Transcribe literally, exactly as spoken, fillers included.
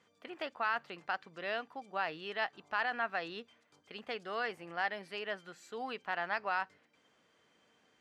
trinta e quatro em Pato Branco, Guaíra e Paranavaí, trinta e dois em Laranjeiras do Sul e Paranaguá,